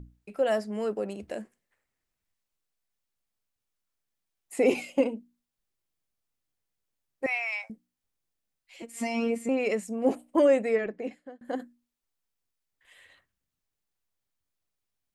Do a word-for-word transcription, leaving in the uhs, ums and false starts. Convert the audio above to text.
película es muy bonita. Sí, sí, sí, es muy, muy divertida.